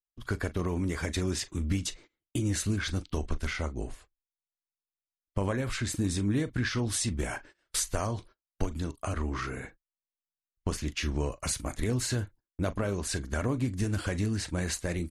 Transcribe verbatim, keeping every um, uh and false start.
которого мне хотелось убить, и не слышно топота шагов. Повалявшись на земле, пришел в себя, встал, поднял оружие. После чего осмотрелся, направился к дороге, где находилась моя старенькая